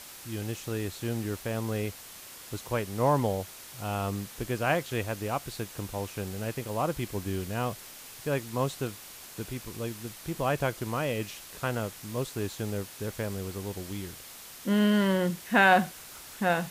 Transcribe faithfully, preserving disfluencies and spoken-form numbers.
you initially assumed your family was quite normal, um, because I actually had the opposite compulsion, and I think a lot of people do. Now, I feel like most of the people, like the people I talk to my age, kind of mostly assume their their family was a little weird. Mm, huh, huh.